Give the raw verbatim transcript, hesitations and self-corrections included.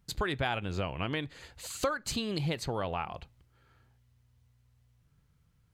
is pretty bad on his own. I mean, thirteen hits were allowed.